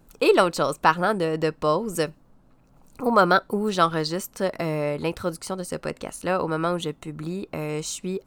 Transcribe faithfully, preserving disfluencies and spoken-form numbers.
Et l'autre chose, parlant de, de pause, au moment où j'enregistre euh, l'introduction de ce podcast-là, au moment où je publie, euh, je suis